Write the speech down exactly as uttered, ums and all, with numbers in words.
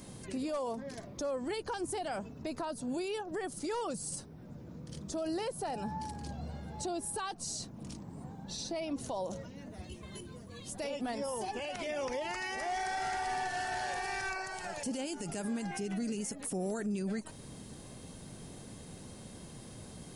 you to reconsider, because we refuse to listen to such shameful statements. Thank you. Thank you. Yeah! Today, the government did release four new requests